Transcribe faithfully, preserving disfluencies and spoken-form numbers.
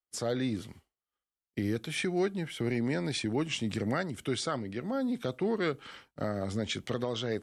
социализм. И это сегодня, в современной, сегодняшней Германии, в той самой Германии, которая, значит, продолжает